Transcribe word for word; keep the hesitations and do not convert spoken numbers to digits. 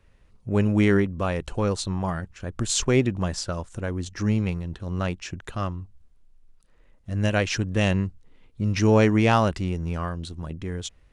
When wearied by a toilsome march, I persuaded myself that I was dreaming until night should come, and that I should then enjoy reality in the arms of my dearest.